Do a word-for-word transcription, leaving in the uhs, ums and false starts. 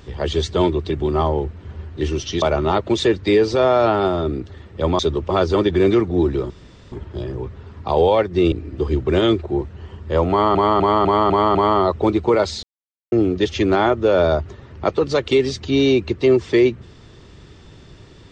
A gestão do Tribunal de Justiça do Paraná, com certeza, é uma razão de grande orgulho. É, a Ordem do Rio Branco é uma, uma, uma, uma, uma condecoração destinada a todos aqueles que, que tenham feito